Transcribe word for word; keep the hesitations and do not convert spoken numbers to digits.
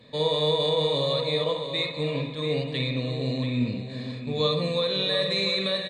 ربكم توقنون وهو الذي مد